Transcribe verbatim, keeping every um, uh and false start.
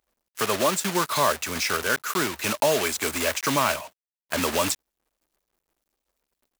For the ones who work hard to ensure their crew can always go the extra mile, and the ones